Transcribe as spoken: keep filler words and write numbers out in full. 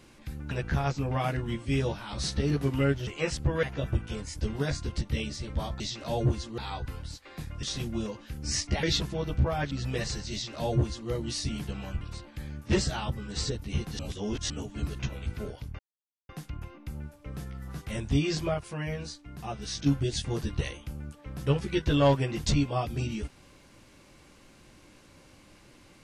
And the Cosnorati reveal how State of Emergency inspiration up against the rest of today's hip-hop isn't always albums. The shit will station for the project's message isn't always well received among us. This album is set to hit the on November twenty-fourth. And these, my friends, are the Stu-Bits for the day. Don't forget to log into T-Mob Media.